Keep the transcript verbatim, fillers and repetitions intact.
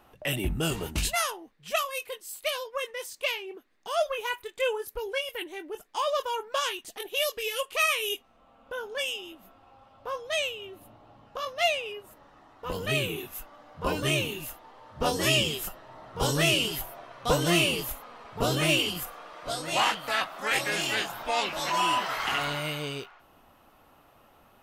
any moment. No! Joey can still win this game! All we have to do is believe in him with all of our might, and he'll be okay! Believe! Believe! Believe! Believe! Believe! Believe! Believe! Believe! Believe! Believe! What the frick is this bullshit? Hey...